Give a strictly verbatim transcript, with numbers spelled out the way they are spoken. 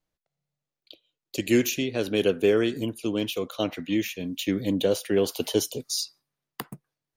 Taguchi has made a very influential contribution to industrial statistics.